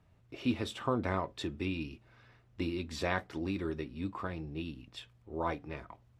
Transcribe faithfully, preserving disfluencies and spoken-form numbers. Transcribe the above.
he has turned out to be the exact leader that Ukraine needs right now.